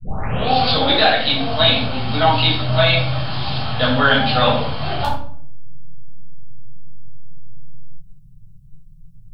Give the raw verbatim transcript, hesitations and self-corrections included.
So we got to keep it clean. If we don't keep it clean, then we're in trouble.